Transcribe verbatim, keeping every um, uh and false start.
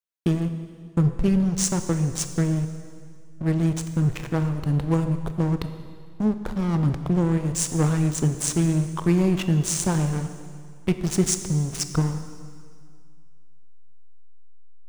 She, from penal sufferings free, released from shroud and worm clod, all calm and glorious rise and see creation's sire, existence God.